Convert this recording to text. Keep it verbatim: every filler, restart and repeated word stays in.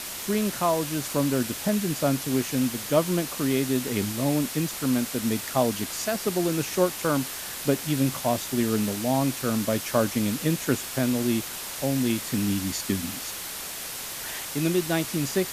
freeing colleges from their dependence on tuition, the government created a loan instrument that made college accessible in the short term, but even costlier in the long term by charging an interest penalty only to needy students. In the mid nineteen sixties,